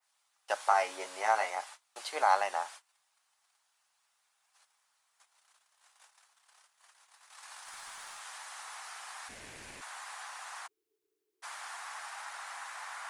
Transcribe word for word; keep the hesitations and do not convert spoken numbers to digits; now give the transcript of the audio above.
จะไปเย็นนี้อะไรเงี้ยมันชื่อร้านอะไรนะ